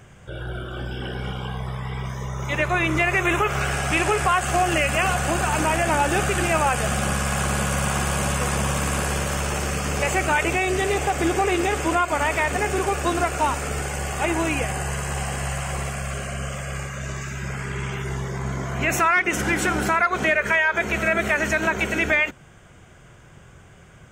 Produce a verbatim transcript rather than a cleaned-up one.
ये देखो इंजन के बिल्कुल बिल्कुल पास फोन ले गया, खुद अंदाजा लगा लो कितनी आवाज है। जैसे गाड़ी का इंजन इसका बिल्कुल इंजन पूरा पड़ा है, कहते हैं ना बिल्कुल खुद रखा, भाई वही है। ये सारा डिस्क्रिप्शन सारा कुछ दे रखा है यहाँ पे, कितने में कैसे चलना, कितनी बैंड